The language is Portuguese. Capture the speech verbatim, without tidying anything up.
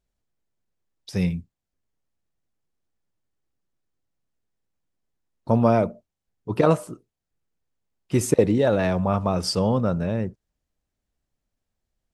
Sim. Como é. O que ela. Que seria, ela é uma amazona, né?